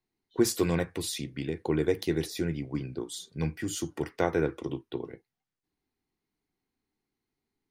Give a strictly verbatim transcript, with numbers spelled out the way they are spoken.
Questo non è possibile con le vecchie versioni di Windows, non più supportate dal produttore.